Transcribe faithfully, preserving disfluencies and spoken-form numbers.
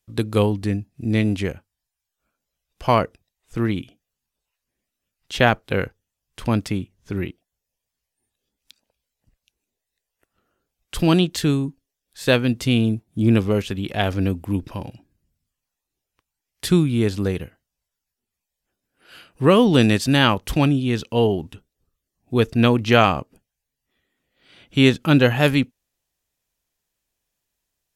The Golden Ninja, Part three, Chapter twenty-three. twenty-two seventeen University Avenue Group Home. Two years later. Roland is now twenty years old, with no job. He is under heavy